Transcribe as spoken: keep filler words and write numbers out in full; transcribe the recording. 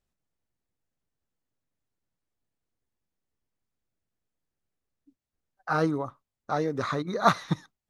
ايوه، ايوه، دي حقيقة.